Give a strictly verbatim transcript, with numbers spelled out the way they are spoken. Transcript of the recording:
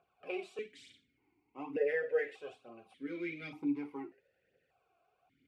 basics of the air brake system. It's really nothing different